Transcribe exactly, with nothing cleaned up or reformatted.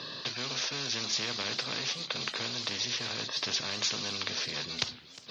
Würfe sind sehr weitreichend und können die Sicherheit des Einzelnen gefährden.